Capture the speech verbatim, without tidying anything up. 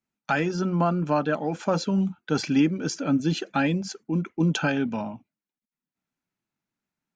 Eisenman war der Auffassung, das Leben ist an sich eins und unteilbar.